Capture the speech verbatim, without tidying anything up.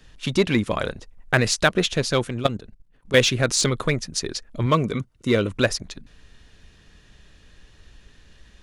She did leave Ireland and established herself in London, where she had some acquaintances, among them the Earl of Blessington.